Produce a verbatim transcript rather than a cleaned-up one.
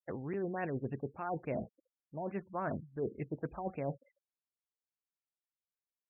It really matters if it's a podcast, not just mine, but if it's a podcast,